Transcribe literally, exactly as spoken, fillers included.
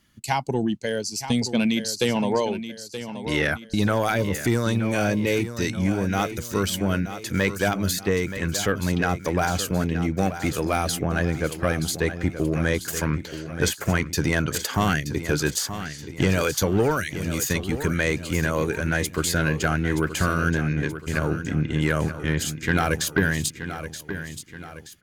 capital repairs. This capital thing's going to need to stay on the road. Yeah. You know, I have yeah. a feeling, you know, uh, Nate, that you are not the first one to make that mistake, and certainly not the last one, and you won't be the last one. I think that's probably a mistake people will make from this point to the end of time, because it's, you know, it's alluring when you think you can make, you know, a nice percentage on your return, and, you know, and, you know, if you're not experienced, you're not experienced, you're not experienced.